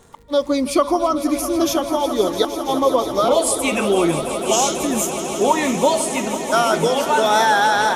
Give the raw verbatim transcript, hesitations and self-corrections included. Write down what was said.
A**ına koyayım Şako Mantrix'in de Şako alıyor. Ya ama bak lan. Ghost yedim o oyun. Artist. Oyun Ghost yedim. Ha Ghost bu ha.